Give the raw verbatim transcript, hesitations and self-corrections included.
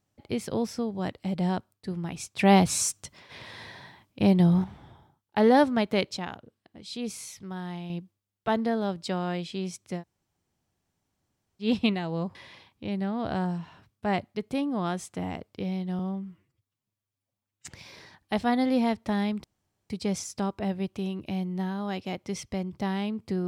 is also what add up to my stress. You know, I love my third child. She's my bundle of joy. She's the in our, you know, uh, but the thing was that, you know, I finally have time to just stop everything, and now I get to spend time to